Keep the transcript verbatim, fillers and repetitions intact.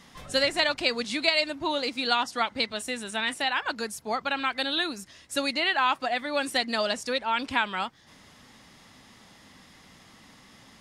So they said, okay, would you get in the pool if you lost rock, paper, scissors? And I said, I'm a good sport, but I'm not going to lose. So we did it off, but everyone said, no, let's do it on camera.